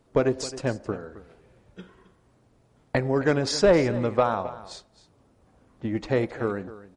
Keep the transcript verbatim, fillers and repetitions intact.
but it's temporary. And we're going to say in the vows, do you take her and